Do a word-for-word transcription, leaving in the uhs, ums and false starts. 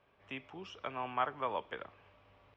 Tipus en el marc de l'òpera.